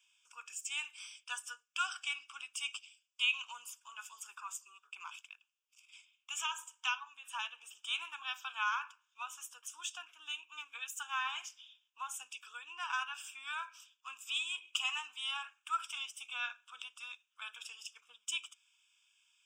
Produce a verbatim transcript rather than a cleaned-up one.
protestieren, dass da durchgehend Politik gegen uns und auf unsere Kosten gemacht wird. Das heißt, darum wird es heute ein bisschen gehen in dem Referat. Was ist der Zustand der Linken in Österreich? Was sind die Gründe auch dafür? Und wie können wir durch die richtige, Politi- äh, durch die richtige Politik